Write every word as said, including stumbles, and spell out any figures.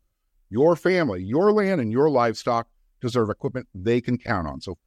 Your family, your land, and your livestock deserve equipment they can count on. So